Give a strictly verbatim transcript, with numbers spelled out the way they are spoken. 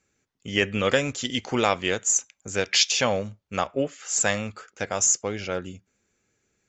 Jednoręki i kulawiec ze czcią na ów sęk teraz spojrzeli.